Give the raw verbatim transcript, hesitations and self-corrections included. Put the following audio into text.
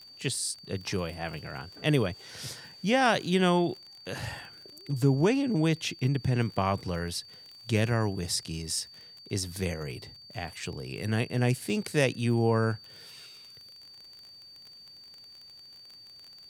just a joy having her on. Anyway, yeah, you know, the way in which independent bottlers get our whiskeys is varied, actually. And I and I think that your